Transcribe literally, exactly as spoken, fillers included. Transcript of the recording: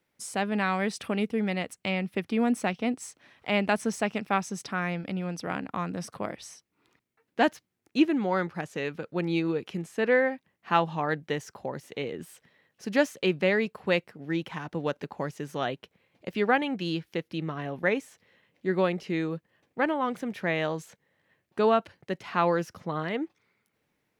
seven hours, twenty-three minutes, and fifty-one seconds. And that's the second fastest time anyone's run on this course. That's even more impressive when you consider how hard this course is. So just a very quick recap of what the course is like. If you're running the fifty-mile race, you're going to run along some trails, go up the Towers climb,